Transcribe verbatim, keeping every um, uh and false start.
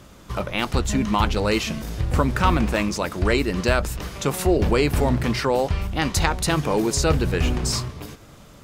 of amplitude modulation, from common things like rate and depth to full waveform control and tap tempo with subdivisions.